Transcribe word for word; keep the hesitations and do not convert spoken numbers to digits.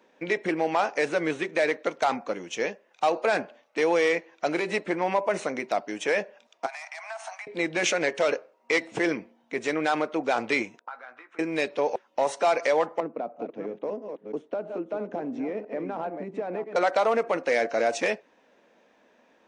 હિન્દી ફિલ્મોમાં as a music director કામ કર્યું છે. આ ઉપરાંત તેઓએ અંગ્રેજી ફિલ્મોમાં પણ સંગીત આપ્યું છે અને એમના સંગીત નિર્દેશન હેઠળ એક ફિલ્મ કે જેનું નામ હતું ગાંધી, આ ગાંધી ફિલ્મને તો ઓસ્કાર એવોર્ડ પણ પ્રાપ્ત થયો હતો. ઉસ્તાદ સુલતાન ખાનજીએ એમના હાથ નીચે અનેક કલાકારોને પણ તૈયાર કર્યા છે.